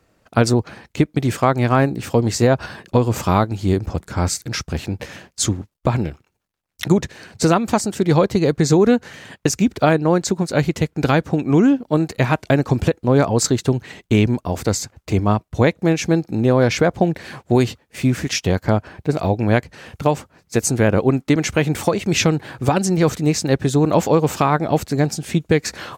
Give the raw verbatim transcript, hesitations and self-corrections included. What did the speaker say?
Also gebt mir die Fragen hier rein. Ich freue mich sehr, eure Fragen hier im Podcast entsprechend zu behandeln. Gut, zusammenfassend für die heutige Episode. Es gibt einen neuen Zukunftsarchitekten drei Punkt null und er hat eine komplett neue Ausrichtung eben auf das Thema Projektmanagement. Ein neuer Schwerpunkt, wo ich viel, viel stärker das Augenmerk drauf setzen werde. Und dementsprechend freue ich mich schon wahnsinnig auf die nächsten Episoden, auf eure Fragen, auf die ganzen Feedbacks